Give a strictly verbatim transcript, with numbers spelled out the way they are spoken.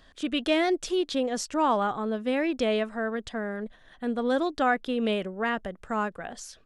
She began teaching Estralla on the very day of her return, and the little darky made rapid progress.